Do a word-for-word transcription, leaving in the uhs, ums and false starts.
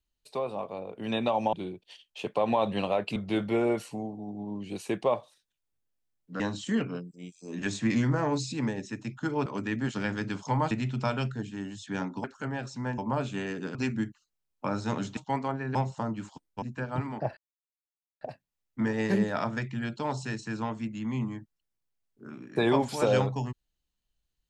Toi, genre, euh, une énorme de, je sais pas moi, d'une raclette de bœuf ou je sais pas. Bien sûr, euh, je suis humain aussi, mais c'était que au, au début, je rêvais de fromage. J'ai dit tout à l'heure que j'ai- je suis un gros première semaine de fromage et euh, au début, par exemple, je dis pendant les fins du fromage, littéralement. Mais avec le temps, ces, ces envies diminuent. Euh, C'est ouf, Parfois, j'ai ça. encore une...